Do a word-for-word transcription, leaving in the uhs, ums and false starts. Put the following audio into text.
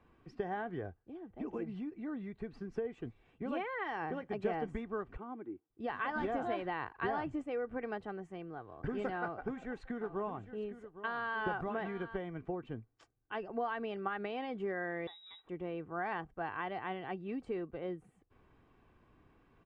Nice to have you. Yeah, thank you. you. You're a YouTube sensation. You're like, yeah, you're like the I Justin guess. Bieber of comedy. Yeah, I like yeah. to say that. Yeah. I like to say we're pretty much on the same level. Who's, you know, who's your Scooter Braun? Who's your Scooter Braun? Uh, that brought my, you to fame and fortune. I well, I mean, my manager is Mister Dave Rath, but I, I, I YouTube is